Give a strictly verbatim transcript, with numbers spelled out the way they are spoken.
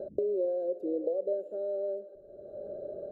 والعاديات ضبحا